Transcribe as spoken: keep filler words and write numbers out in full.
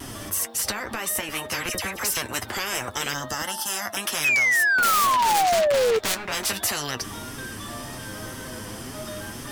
Start by saving thirty-three percent with Prime on all body care and candles. Bunch of tulip.